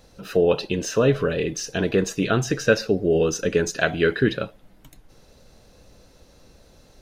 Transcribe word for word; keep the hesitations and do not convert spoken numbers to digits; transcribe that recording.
fought in slave raids and against the unsuccessful wars against Abeokuta.